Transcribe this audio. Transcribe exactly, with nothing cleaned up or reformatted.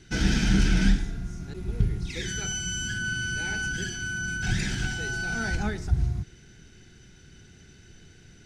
Stay stuck. That's it. Stay stuck. All right, all right, stop.